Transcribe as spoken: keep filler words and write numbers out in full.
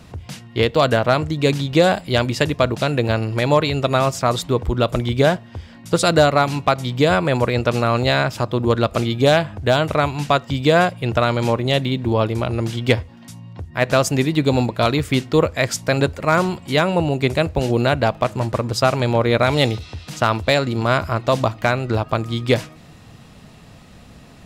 yaitu ada RAM tiga giga yang bisa dipadukan dengan memori internal seratus dua puluh delapan giga, terus ada RAM empat giga, memori internalnya seratus dua puluh delapan giga, dan RAM empat giga, internal memorinya di dua ratus lima puluh enam giga. I T E L sendiri juga membekali fitur Extended RAM yang memungkinkan pengguna dapat memperbesar memori RAM-nya nih sampai lima atau bahkan delapan giga.